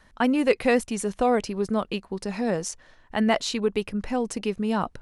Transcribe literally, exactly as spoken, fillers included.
I knew that Kirsty's authority was not equal to hers, and that she would be compelled to give me up.